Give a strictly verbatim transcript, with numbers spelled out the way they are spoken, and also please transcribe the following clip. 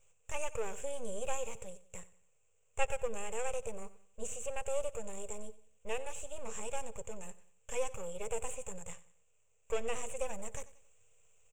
かや子は不意にイライラと言った。貴子が現れても西島とエリコの間に何のひびも入らぬことがかや子を苛立たせたのだ。こんなはずではなかった。